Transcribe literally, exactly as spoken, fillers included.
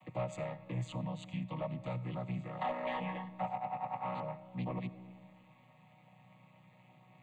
¿Qué pasa? Eso nos quitó la mitad de la vida.